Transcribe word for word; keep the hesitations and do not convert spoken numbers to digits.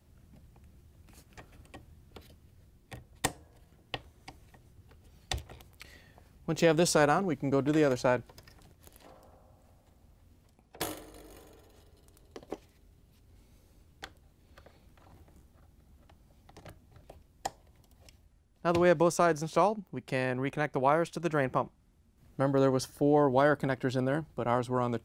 Once you have this side on, we can go do the other side. Now that we have both sides installed, we can reconnect the wires to the drain pump. Remember, there was four wire connectors in there, but ours were on the